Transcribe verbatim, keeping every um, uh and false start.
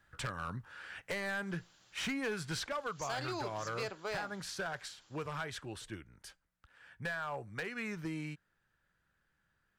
term, and she is discovered by Salute, her daughter Sberbank. having sex with a high school student. Now, maybe the